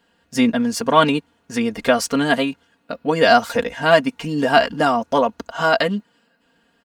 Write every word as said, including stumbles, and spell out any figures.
زي الأمن سيبراني، زي الذكاء الاصطناعي وإلى آخره. هذه كلها لها طلب هائل